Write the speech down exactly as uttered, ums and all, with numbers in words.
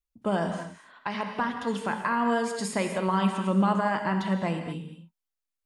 birth, I had battled for hours to save the life of a mother and her baby.